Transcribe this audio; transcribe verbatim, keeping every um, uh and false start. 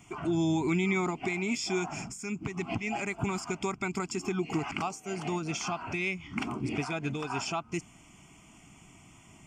Uniunii Europene și sunt pe deplin recunoscător pentru aceste lucruri. Astăzi, douăzeci și șapte, pe ziua de douăzeci și șapte,